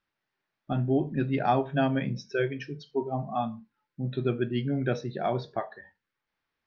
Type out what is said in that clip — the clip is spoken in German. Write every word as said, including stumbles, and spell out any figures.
Man bot mir die Aufnahme ins Zeugenschutzprogramm an, unter der Bedingung, dass ich auspacke.